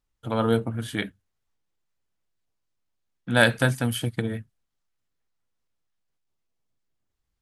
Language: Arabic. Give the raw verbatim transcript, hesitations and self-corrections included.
الغربية يكون خير شيء. لا التالتة مش فاكر ايه.